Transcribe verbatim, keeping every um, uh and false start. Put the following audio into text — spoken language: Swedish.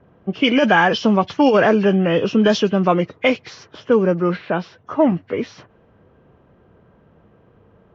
en kille där som var två år äldre än mig och som dessutom var mitt ex storebrorsas kompis.